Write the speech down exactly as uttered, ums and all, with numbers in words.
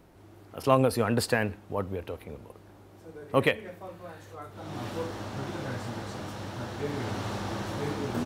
as long as you understand what we are talking about. So okay.